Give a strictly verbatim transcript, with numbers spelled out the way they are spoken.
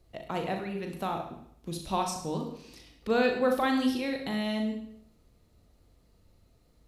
I ever even thought was possible. But we're finally here, and